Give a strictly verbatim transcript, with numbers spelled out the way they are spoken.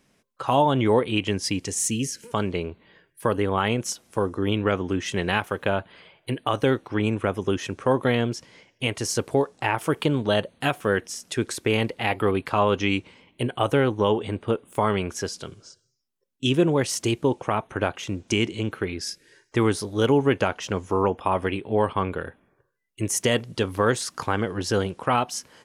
Call on your agency to seize funding for the Alliance for a Green Revolution in Africa and other Green Revolution programs, and to support African-led efforts to expand agroecology and other low-input farming systems. Even where staple crop production did increase, there was little reduction of rural poverty or hunger. Instead, diverse, climate-resilient crops